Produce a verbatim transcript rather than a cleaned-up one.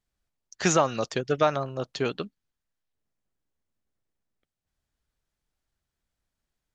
Kız anlatıyordu, ben anlatıyordum.